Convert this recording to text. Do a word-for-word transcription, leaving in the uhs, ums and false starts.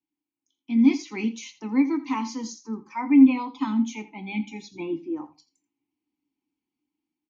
In this reach, the river passes through Carbondale Township and enters Mayfield.